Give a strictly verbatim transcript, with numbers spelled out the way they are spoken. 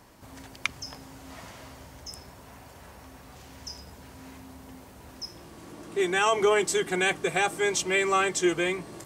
Okay, now I'm going to connect the half inch mainline tubing